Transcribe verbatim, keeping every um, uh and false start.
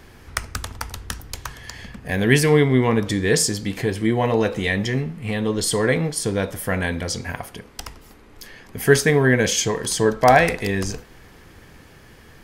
And the reason we, we want to do this is because we want to let the engine handle the sorting so that the front end doesn't have to. The first thing we're going to sort by is